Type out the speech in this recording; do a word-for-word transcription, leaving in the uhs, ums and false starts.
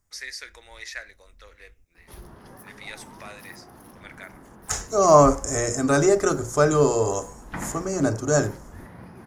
eso y cómo ella le contó, le, le, le pidió a sus padres comer carne. No, eh, en realidad creo que fue algo, fue medio natural.